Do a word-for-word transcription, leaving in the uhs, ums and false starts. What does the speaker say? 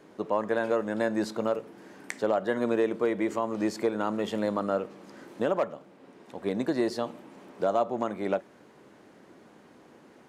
పవన్ కళ్యాణ్ గారు నిర్ణయం తీసుకున్నారు, చాలా అర్జెంట్గా మీరు వెళ్ళిపోయి బీఫామ్లు తీసుకెళ్ళి నామినేషన్లు ఏమన్నారు, నిలబడ్డాం, ఒక ఎన్నిక చేసాం. దాదాపు మనకి